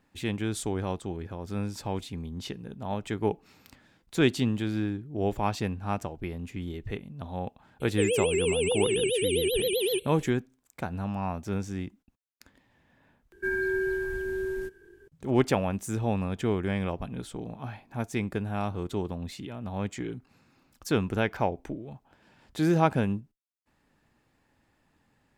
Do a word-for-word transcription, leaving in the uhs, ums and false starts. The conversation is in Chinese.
有些人就是说一套做一套，真的是超级明显的。然后结果最近就是我发现他找别人去业配，然后而且是找一个蛮贵的去业配，然后觉得干他妈的真的是。我讲完之后呢，就有另外一个老板就说：“哎，他之前跟他合作的东西啊，然后会觉得这人不太靠谱啊，就是他可能